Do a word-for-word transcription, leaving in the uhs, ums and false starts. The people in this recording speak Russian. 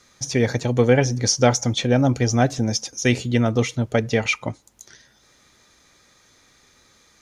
Я хотел бы выразить государствам-членам признательность за их единодушную поддержку.